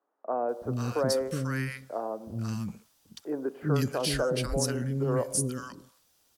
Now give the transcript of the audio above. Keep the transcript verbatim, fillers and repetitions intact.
uh, to uh, pray, to pray um, um, in the church, in the on, church Saturday on Saturday mornings. There are